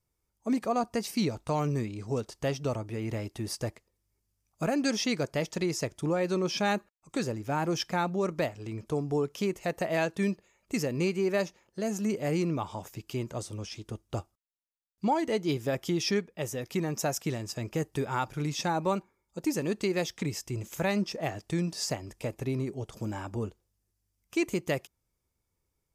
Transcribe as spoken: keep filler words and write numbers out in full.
amik alatt egy fiatal női holt testdarabjai rejtőztek. A rendőrség a testrészek tulajdonosát, a közeli városkábor Burlingtonból két hete eltűnt, tizennégy éves Leslie Erin Mahaffeyként azonosította. Majd egy évvel később, ezerkilencszázkilencvenkettő áprilisában a tizenöt éves Christine French eltűnt Szent Catherine-i otthonából. Két héttel